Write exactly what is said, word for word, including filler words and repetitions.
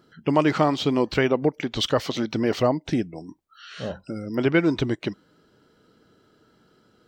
De hade chansen att trada bort lite och skaffa sig lite mer framtid. De. Ja. Men det blev inte mycket.